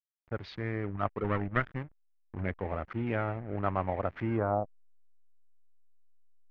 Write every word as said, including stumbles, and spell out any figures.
hacerse una prueba de imagen, una ecografía, una mamografía,